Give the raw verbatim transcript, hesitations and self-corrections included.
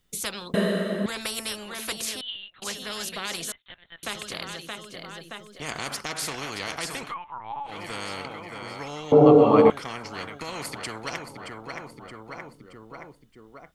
some remaining fatigue with those bodies affected. Yeah, ab- absolutely. I, I think the, the role of mitochondria, both direct, direct, direct, direct, direct.